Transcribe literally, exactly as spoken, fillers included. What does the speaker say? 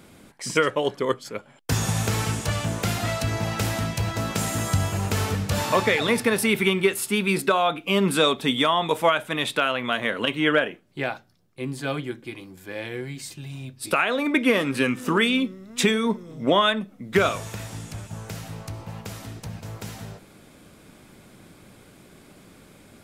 Because their whole torso. Okay, Link's gonna see if he can get Stevie's dog Enzo to yawn before I finish styling my hair. Link, are you ready? Yeah. Enzo, you're getting very sleepy. Styling begins in three, two, one, go.